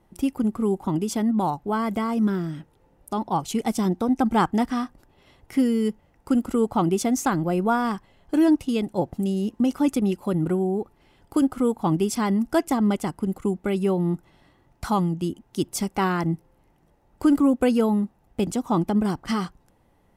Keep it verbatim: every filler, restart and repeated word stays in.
ที่คุณครูของดิฉันบอกว่าได้มาต้องออกชื่ออาจารย์ต้นตำรับนะคะคือคุณครูของดิฉันสั่งไว้ว่าเรื่องเทียนอบนี้ไม่ค่อยจะมีคนรู้คุณครูของดิฉันก็จำมาจากคุณครูประยงทองดิกิจการคุณครูประยงเป็นเจ้าของตำรับค่ะ